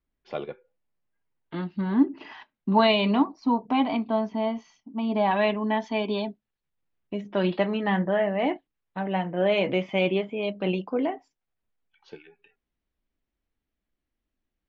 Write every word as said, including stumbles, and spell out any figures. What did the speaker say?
salga. Ujú. Bueno, súper. Entonces me iré a ver una serie que estoy terminando de ver, hablando de, de series y de películas. Excelente.